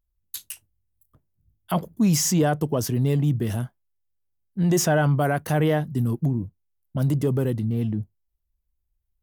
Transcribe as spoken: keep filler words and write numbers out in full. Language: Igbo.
Akwụkwọ isii a tụkwasịrị n'elu ibe ha, ndị sara mbara karịa dị n'okpuru, ma ndị dị obere dị n'elu.